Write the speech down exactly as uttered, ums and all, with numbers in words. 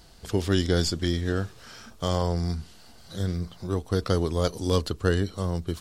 Grateful for you guys to be here. Um, and real quick, I would li- love to pray um, before